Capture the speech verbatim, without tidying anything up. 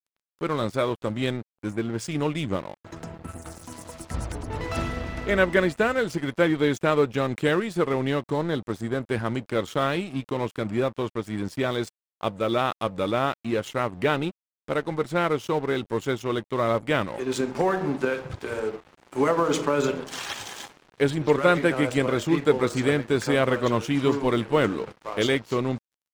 fueron lanzados también desde el vecino Líbano. En Afganistán, el secretario de Estado John Kerry se reunió con el presidente Hamid Karzai y con los candidatos presidenciales Abdallah Abdallah y Ashraf Ghani para conversar sobre el proceso electoral afgano. Es importante que quien resulte presidente sea reconocido por el pueblo, electo en un